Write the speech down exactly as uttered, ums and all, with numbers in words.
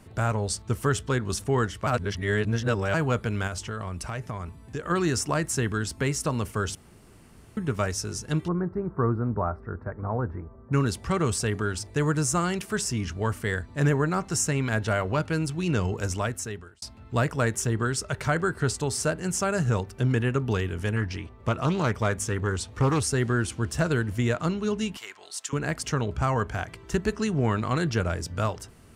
battles. The first blade was forged by the weapon master on Tython. The earliest lightsabers based on the first devices implementing frozen blaster technology. Known as proto-sabers, they were designed for siege warfare, and they were not the same agile weapons we know as lightsabers. Like lightsabers, a kyber crystal set inside a hilt emitted a blade of energy. But unlike lightsabers, proto-sabers were tethered via unwieldy cables to an external power pack, typically worn on a Jedi's belt.